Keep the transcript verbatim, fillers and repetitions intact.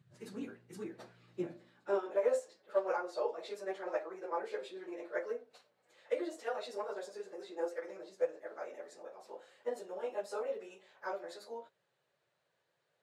It's weird. It's weird. You know. Um, and I guess from what I was told, like she was in there trying to like read the monitor strip, but she was reading it incorrectly. And you can just tell like she's one of those nursing students that thinks she knows everything, that she's better than everybody in every single way possible. And it's annoying. And I'm so ready to be out of nursing school.